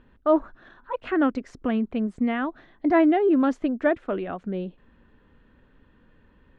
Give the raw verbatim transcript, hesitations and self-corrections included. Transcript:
Oh, I cannot explain things now, and I know you must think dreadfully of me."